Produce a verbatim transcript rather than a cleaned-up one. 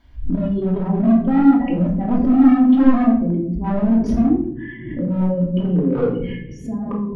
Y la única que me está gustando mucho del trabajo que saco